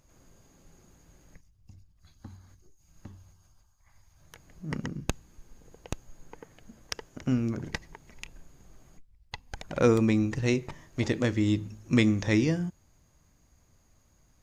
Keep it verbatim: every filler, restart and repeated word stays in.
Ừ, ừ mình thấy mình thấy bởi vì mình thấy